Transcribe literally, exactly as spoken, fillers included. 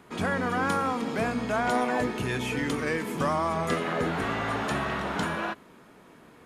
Turn around, bend down, and kiss you a frog.